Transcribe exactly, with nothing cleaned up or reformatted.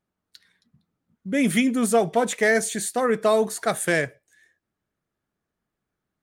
Bem-vindos ao podcast Story Talks Café.